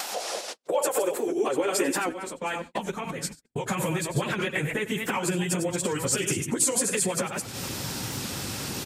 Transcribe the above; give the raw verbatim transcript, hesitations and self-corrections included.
Water for the pool, as well as the entire water supply of the complex, will come from this one hundred thirty thousand litre water storage facility, which sources its water as